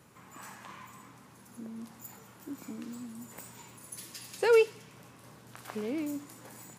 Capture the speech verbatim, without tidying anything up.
Zoe. Hello.